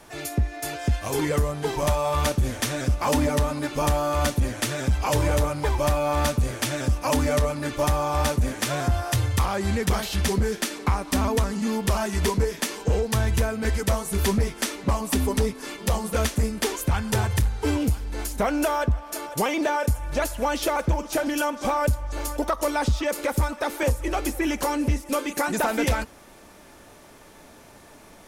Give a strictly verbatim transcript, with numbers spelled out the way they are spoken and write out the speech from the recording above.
How we run the party? How we run the party? How we run the party? How we run the party? Ah, you need bash you come Ata when you buy you go me. Oh my girl, make it bounce it for me, bounce it for me, bounce that thing. Standard, mm. Standard, wind that. Just one shot out, Chemi Lampard. Coca-Cola shape, ke Fanta face. It no be silicone, this no be counterfeit.